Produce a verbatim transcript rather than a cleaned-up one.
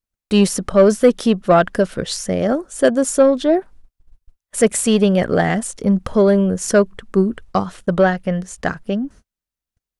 "Do you suppose they keep vodka for sale?" said the soldier, succeeding at last in pulling the soaked boot off the blackened stocking.